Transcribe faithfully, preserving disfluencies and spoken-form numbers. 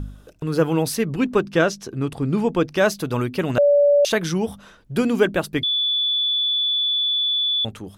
Nous avons lancé Brut Podcast, notre nouveau podcast dans lequel on a chaque jour de nouvelles perspectives.